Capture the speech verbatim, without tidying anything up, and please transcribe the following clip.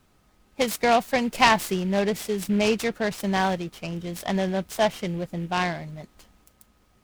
His girlfriend Cassie notices major personality changes and an obsession with environment.